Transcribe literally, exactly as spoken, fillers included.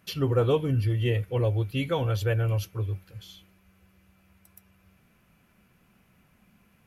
És l'obrador d'un joier o la botiga on es venen els productes.